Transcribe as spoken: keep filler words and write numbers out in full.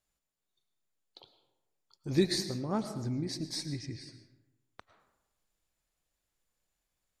Deg-s tamɣart d mmi-s n teslit-is.